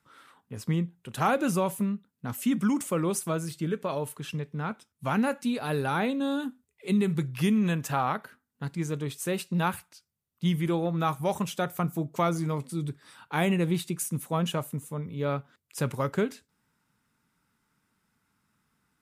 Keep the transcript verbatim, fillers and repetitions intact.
Jasmin, total besoffen, nach viel Blutverlust, weil sie sich die Lippe aufgeschnitten hat, wandert die alleine in den beginnenden Tag, nach dieser durchzechten Nacht, die wiederum nach Wochen stattfand, wo quasi noch so eine der wichtigsten Freundschaften von ihr zerbröckelt.